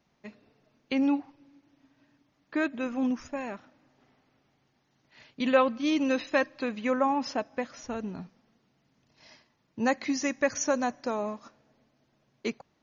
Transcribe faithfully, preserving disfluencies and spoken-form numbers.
Et nous, que devons-nous faire ? Il leur dit, ne faites violence à personne, n'accusez personne à tort,